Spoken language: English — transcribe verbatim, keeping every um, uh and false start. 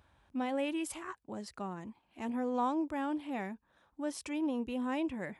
My lady's hat was gone, and her long brown hair was streaming behind her.